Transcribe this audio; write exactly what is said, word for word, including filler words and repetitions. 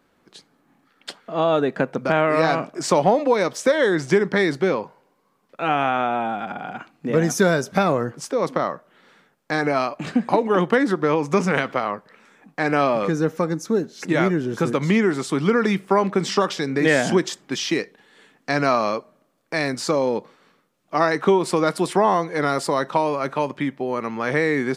Oh, they cut the power yeah. off. So homeboy upstairs didn't pay his bill. Uh, yeah. But he still has power. It still has power. And uh, homegirl who pays her bills doesn't have power. And uh, because they're fucking switched. The yeah, because the meters are switched. Literally from construction, they yeah. switched the shit. And uh, and so, all right, cool. So that's what's wrong. And I, so I call I call the people and I'm like, hey, this